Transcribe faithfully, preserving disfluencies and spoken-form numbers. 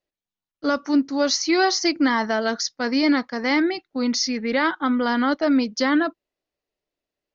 La puntuació assignada a l'expedient acadèmic coincidirà amb la nota mitjana.